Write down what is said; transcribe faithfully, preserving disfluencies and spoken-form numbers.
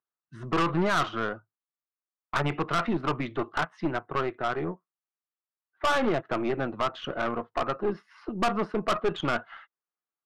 Zbrodniarze! A nie potrafisz zrobić dotacji na projektariów? Fajnie, jak tam jeden, dwa, trzy euro wpada, to jest bardzo sympatyczne.